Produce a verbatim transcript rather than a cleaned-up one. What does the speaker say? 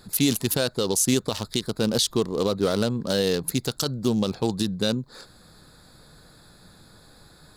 في التفاتة بسيطة حقيقة، أشكر راديو علم، في تقدم ملحوظ جدا